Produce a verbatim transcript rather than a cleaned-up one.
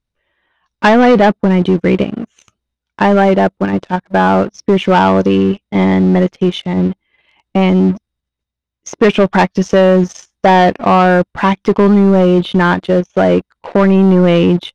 I light up when I do readings. I light up when I talk about spirituality and meditation and spiritual practices that are practical New Age, not just like corny New Age.